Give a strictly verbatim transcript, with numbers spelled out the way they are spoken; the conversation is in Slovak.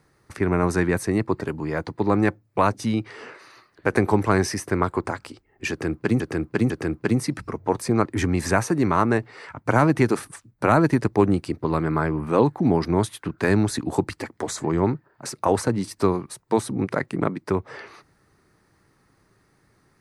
firma naozaj viacej nepotrebuje. A to podľa mňa platí pre ten compliance systém ako taký. Že ten, ten, ten princíp proporcionality, že my v zásade máme, a práve tieto, práve tieto podniky podľa mňa majú veľkú možnosť tú tému si uchopiť tak po svojom a, a osadiť to spôsobom takým, aby to